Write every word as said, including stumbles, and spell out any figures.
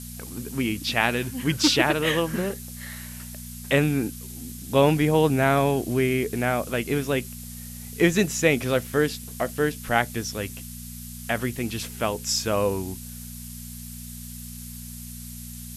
We chatted. We chatted a little bit. And lo and behold, now we, now, like, it was like, it was insane because our first, our first practice, like, everything just felt so,